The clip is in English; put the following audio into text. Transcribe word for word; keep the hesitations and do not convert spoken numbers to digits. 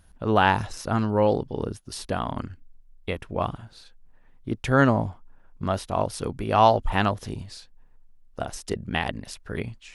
Alas, unrollable as the stone, it was. Eternal must also be all penalties. Thus did madness preach.